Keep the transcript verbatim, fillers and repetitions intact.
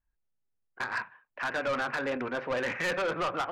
อ่ะถ้าจะโดนนะถ้าเรียนดูนะสวยเลย รอบเรา